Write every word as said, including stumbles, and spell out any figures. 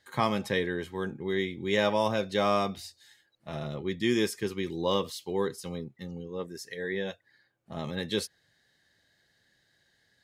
commentators. We're, we, we have all have jobs. Uh, we do this because we love sports and we, and we love this area. Um, and it just,